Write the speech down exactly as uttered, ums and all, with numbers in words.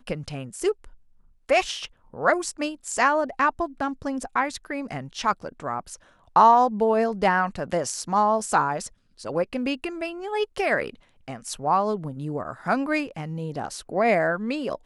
contains soup, fish, roast meat, salad, apple dumplings, ice cream, and chocolate drops, all boiled down to this small size so it can be conveniently carried and swallowed when you are hungry and need a square meal.